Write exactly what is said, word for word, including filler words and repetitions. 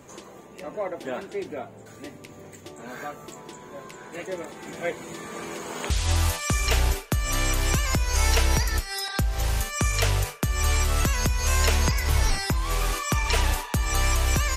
Aku ada pelan ya. Tiga. Nih. Nah, ini coba. Baik.